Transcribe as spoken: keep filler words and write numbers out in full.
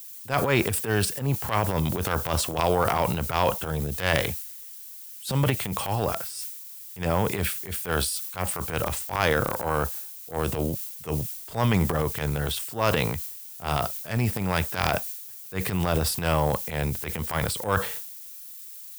That way, if there's any problem with our bus while we're out and about during the day, somebody can call us. You know, if if there's, God forbid, a fire or or the the plumbing broke and there's flooding, uh, anything like that, they can let us know and they can find us. Or